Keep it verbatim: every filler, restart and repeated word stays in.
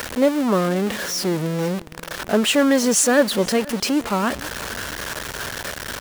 Never mind, soothingly. I'm sure Missus Sudds will take the teapot.